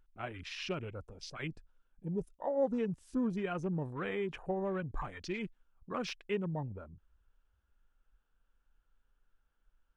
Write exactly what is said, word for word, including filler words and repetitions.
I shuddered at the sight, and with all the enthusiasm of rage, horror, and piety, rushed in among them.